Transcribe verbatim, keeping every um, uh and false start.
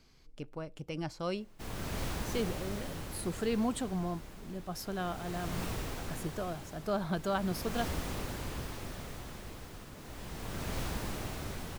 que, puede, que tengas hoy? Sí, eh, sufrí mucho, como le pasó la, a, la, a casi todas, a todas, a todas nosotras.